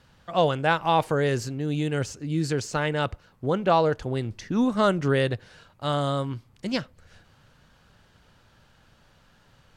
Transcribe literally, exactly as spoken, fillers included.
Oh, and that offer is new users, users sign up one dollar to win two hundred. Um, and yeah.